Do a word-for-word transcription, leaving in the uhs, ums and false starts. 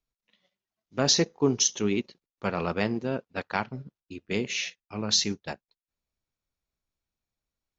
Va ser construït per a la venda de carn i peix a la ciutat.